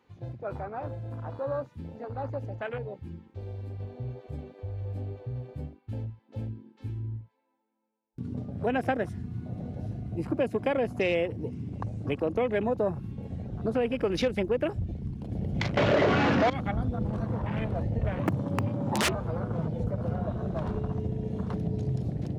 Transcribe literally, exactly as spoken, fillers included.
suscrito al canal. A todos, muchas gracias, hasta luego. Buenas tardes. Disculpe, su carro este de control remoto, no sabe en qué condición se encuentra. Estaba jalando, no sé qué poner en la esquina. Estaba jalando, no sé qué poner en la esquina.